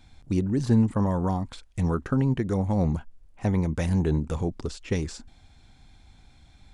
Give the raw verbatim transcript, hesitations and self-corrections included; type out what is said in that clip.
We had risen from our rocks and were turning to go home, having abandoned the hopeless chase.